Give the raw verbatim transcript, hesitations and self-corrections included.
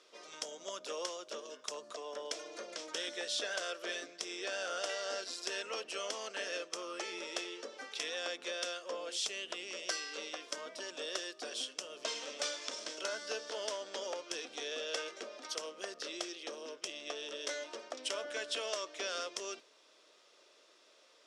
مومو دادا کاکا بگه شهروندی از دل و جان بایی که اگه عاشقی و دل تشنوی رد با ما بگه تا به دیر یا بیه چاک چاک بود